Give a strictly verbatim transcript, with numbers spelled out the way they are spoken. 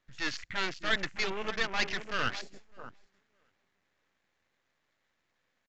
Just kind of starting to feel a little bit like your first.